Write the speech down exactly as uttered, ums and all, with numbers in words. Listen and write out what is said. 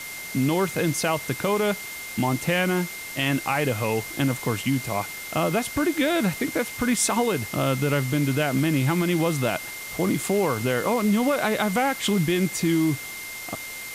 North and South Dakota, Montana, and Idaho, and of course Utah. Uh, that's pretty good. I think that's pretty solid uh, that I've been to that many. How many was that? twenty-four there. Oh, and you know what? I, I've actually been to